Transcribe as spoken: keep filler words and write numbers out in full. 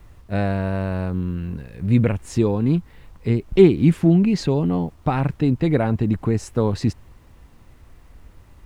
ehm, vibrazioni e, e i funghi sono parte integrante di questo sistema.